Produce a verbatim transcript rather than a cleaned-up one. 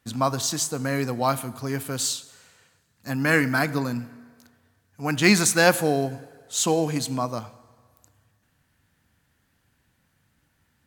his mother's sister, Mary, the wife of Cleophas, and Mary Magdalene. And when Jesus therefore saw his mother